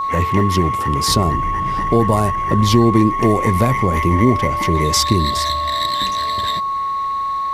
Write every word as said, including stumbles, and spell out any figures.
they can absorb from the sun, or by absorbing or evaporating water through their skins.